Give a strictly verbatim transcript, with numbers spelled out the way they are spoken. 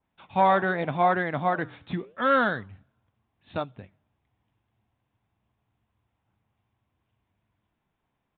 harder and harder and harder to earn something.